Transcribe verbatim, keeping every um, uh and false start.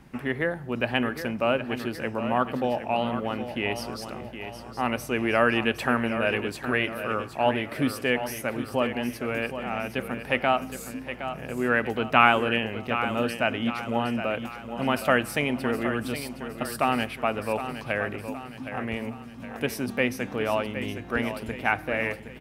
here with the Henriksen Bud, which is a remarkable all-in-one P A system. Honestly, we'd already determined that it was great for all the acoustics that we plugged into it, uh, different pickups. We were able to dial it in and get the most out of each one, but when I started singing through it, we were just astonished by the vocal clarity. I mean, this is basically all you need. Bring it to the cafe.